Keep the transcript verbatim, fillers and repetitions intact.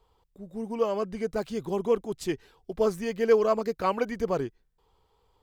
কুকুরগুলো আমার দিকে তাকিয়ে গরগর করছে। ওপাশ দিয়ে গেলে ওরা আমাকে কামড়ে দিতে পারে।